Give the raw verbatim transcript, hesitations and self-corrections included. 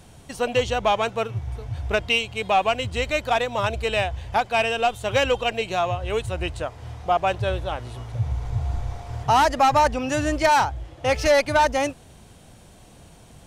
संदेश आहे बाबांपर प्रति की बाबांनी जे काही कार्य महान केले आहे ह्या कार्याचा लाभ सगळ्या लोकांनी घ्यावा एवढीच सदिच्छा बाबांच्या आदेश। आज बाबा जुमजुजींच्या एकशे एकव्या जयंती